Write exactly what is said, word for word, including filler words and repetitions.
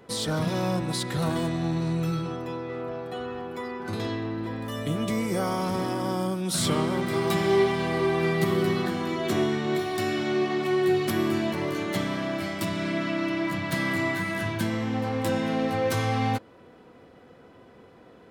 Summers come in the young summer.